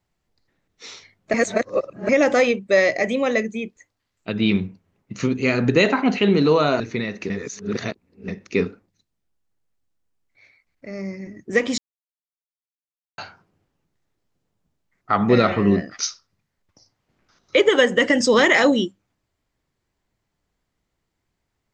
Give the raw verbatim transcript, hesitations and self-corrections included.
تحس بهلا. طيب آه، قديم ولا جديد؟ قديم. في يعني بداية أحمد حلمي اللي هو الألفينات كده، الألفينات كده. آه، زكي ش- عبود على الحدود. آه، ايه ده؟ بس ده كان صغير قوي.